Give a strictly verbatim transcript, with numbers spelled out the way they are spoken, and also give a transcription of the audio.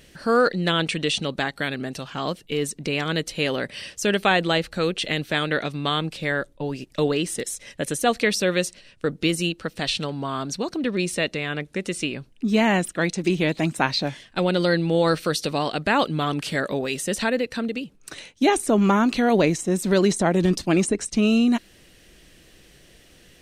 Her non-traditional background in mental health is Dayana Taylor, certified life coach and founder of Mom Care o- Oasis. That's a self-care service for busy professional moms. Welcome to Reset, Dayana. Good to see you. Yes, great to be here. Thanks, Sasha. I want to learn more, first of all, about Mom Care Oasis. How did it come to be? Yes, so Mom Care Oasis really started in twenty sixteen.